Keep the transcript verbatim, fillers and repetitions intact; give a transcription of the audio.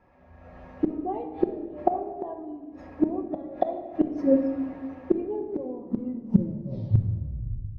Mobile phones are family more than life pieces, even though